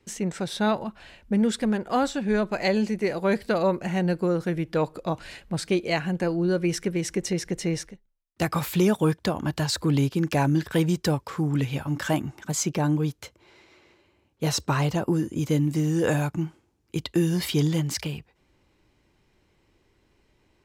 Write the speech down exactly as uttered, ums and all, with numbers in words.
sin forsørger, men nu skal man også høre på alle de der rygter om, at han er gået revidok, og måske er han derude og viske, viske, tiske, tiske. Der går flere rygter om, at der skulle ligge en gammel revidok-hule her omkring Resikangrit. Jeg spejder ud i den hvide ørken, et øde fjeldlandskab.